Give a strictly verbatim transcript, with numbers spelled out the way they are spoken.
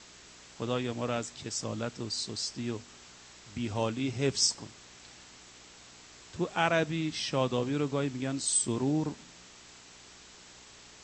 خدایا ما را از کسالت و سستی و بیحالی حفظ کن. تو عربی شادابی رو گاهی میگن سرور،